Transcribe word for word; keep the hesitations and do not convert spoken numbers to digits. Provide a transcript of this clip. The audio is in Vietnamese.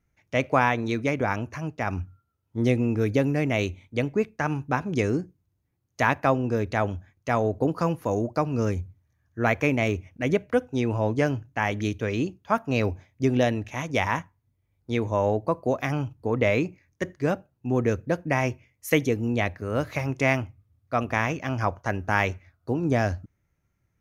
Trải qua nhiều giai đoạn thăng trầm, nhưng người dân nơi này vẫn quyết tâm bám giữ. Trả công người trồng, trầu cũng không phụ công người. Loại cây này đã giúp rất nhiều hộ dân tại Vị Thủy thoát nghèo, vươn lên khá giả. Nhiều hộ có của ăn, của để, tích góp, mua được đất đai, xây dựng nhà cửa khang trang. Con cái ăn học thành tài cũng nhờ